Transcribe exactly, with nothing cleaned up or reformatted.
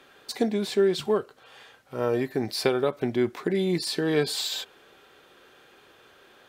This can do serious work. Uh, you can set it up and do pretty serious